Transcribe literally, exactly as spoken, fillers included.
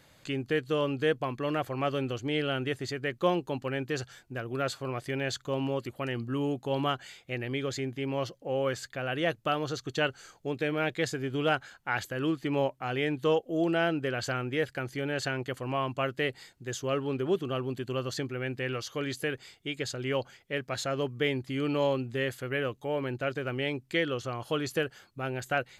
Quinteto de Pamplona formado en dos mil diecisiete con componentes de algunas formaciones como Tijuana in Blue, Coma, Enemigos Íntimos o Escalariac. Vamos a escuchar un tema que se titula Hasta el último aliento, una de las diez canciones que formaban parte de su álbum debut, un álbum titulado simplemente Los Hollister y que salió el pasado veintiuno de febrero. Comentarte también que los Hollister van a estar